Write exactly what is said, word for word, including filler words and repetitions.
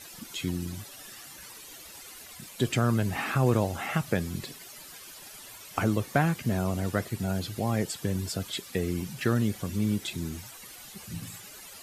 to determine how it all happened, I look back now and I recognize why it's been such a journey for me to